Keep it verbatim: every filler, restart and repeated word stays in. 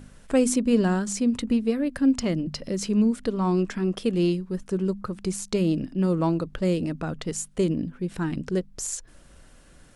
Fray Sibylla seemed to be very content as he moved along tranquilly with the look of disdain no longer playing about his thin, refined lips.